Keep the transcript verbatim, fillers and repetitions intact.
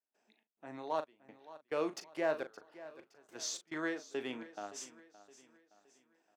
and loving go together with the Spirit living in us.